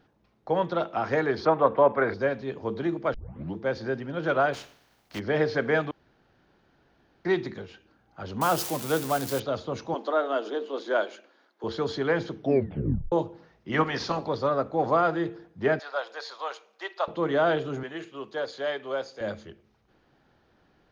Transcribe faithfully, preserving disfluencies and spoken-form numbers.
contra a reeleição do atual presidente Rodrigo Pacheco, do P S D de Minas Gerais, que vem recebendo críticas, as mais contundentes manifestações contrárias nas redes sociais, por seu silêncio cúmplice e omissão considerada covarde diante das decisões ditatoriais dos ministros do T S E e do S T F.